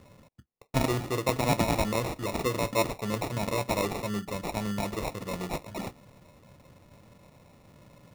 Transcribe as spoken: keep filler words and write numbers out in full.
Un despertat a la vegada més, i els tres retards comencen a reaparèixer mitjançant imatges surrealistes.